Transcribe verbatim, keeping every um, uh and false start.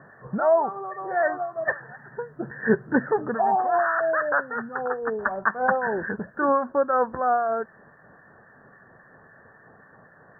No! no, no, no yes! I'm gonna oh, no, I fell! Do it for the vlog!